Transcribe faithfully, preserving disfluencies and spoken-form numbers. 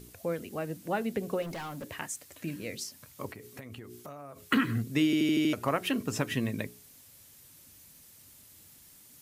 poorly? Why, why we've been going down the past few years? Okay, thank you. Uh, the corruption perception index